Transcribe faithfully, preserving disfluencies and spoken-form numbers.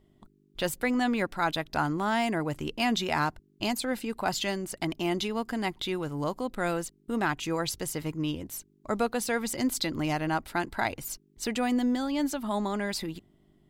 Just bring them your project online or with the Angie app, answer a few questions, and Angie will connect you with local pros who match your specific needs. Or book a service instantly at an upfront price. So join the millions of homeowners who